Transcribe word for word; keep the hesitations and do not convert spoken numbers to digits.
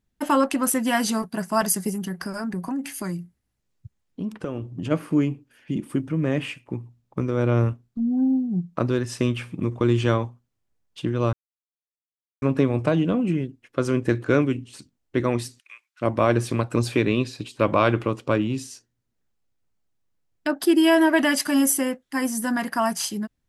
Você falou que você viajou pra fora, você fez intercâmbio. Como que foi? Então, já fui. Fui, fui pro México quando eu era Hum. adolescente no colegial. Tive lá. Não tem vontade, não, de, de fazer um intercâmbio, de pegar um es- trabalho, assim, uma transferência de trabalho para outro país? Eu queria, na verdade, conhecer países da América Latina.